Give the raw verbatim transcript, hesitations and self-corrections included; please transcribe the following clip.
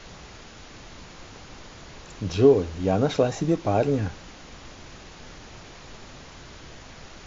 джой я нашла себе парня